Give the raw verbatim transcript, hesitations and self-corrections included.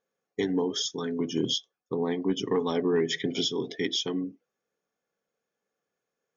In most languages, the language or libraries can facilitate some